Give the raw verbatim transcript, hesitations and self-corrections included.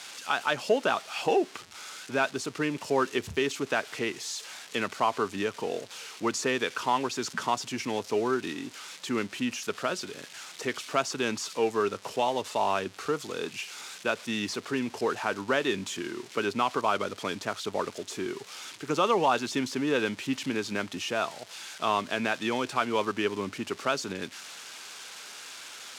I, I hold out hope that the Supreme Court, if faced with that case in a proper vehicle, would say that Congress's constitutional authority to impeach the president takes precedence over the qualified privilege that the Supreme Court had read into, but is not provided by the plain text of Article two. Because otherwise, it seems to me that impeachment is an empty shell, um, and that the only time you'll ever be able to impeach a president